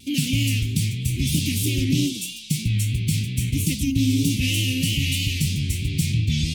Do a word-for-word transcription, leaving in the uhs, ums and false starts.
Derrière, il faut casser le monde. Et c'est une nouvelle ère.